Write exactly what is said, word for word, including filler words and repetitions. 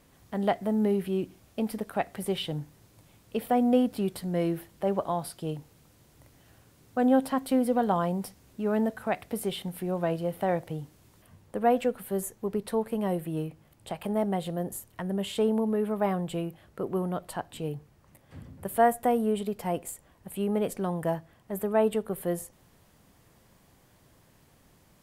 and let them move you into the correct position. If they need you to move, they will ask you. When your tattoos are aligned, you are in the correct position for your radiotherapy. The radiographers will be talking over you, checking their measurements, and the machine will move around you but will not touch you. The first day usually takes a few minutes longer as the radiographers